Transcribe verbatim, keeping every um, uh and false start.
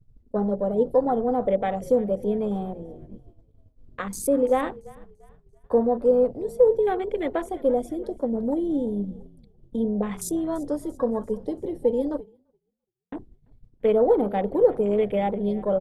Cuando por ahí como alguna preparación que tiene mm, acelga, como que, no sé, últimamente me pasa que la siento como muy invasiva, entonces como que estoy prefiriendo, pero bueno, calculo que debe quedar bien con